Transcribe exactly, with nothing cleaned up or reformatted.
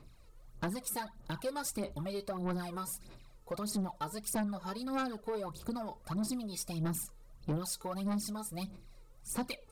あずきさん、明けましておめでとうございます。今年もあずきさんの張りのある声を聞くのを楽しみにしています。よろしくお願いしますね。さて、